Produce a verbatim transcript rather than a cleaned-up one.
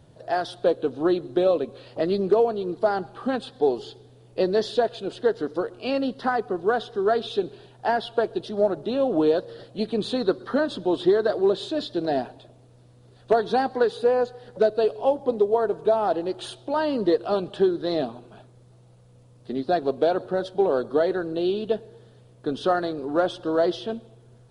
aspect of rebuilding. And you can go and you can find principles in this section of Scripture for any type of restoration aspect that you want to deal with. You can see the principles here that will assist in that. For example, it says that they opened the Word of God and explained it unto them. Can you think of a better principle or a greater need concerning restoration?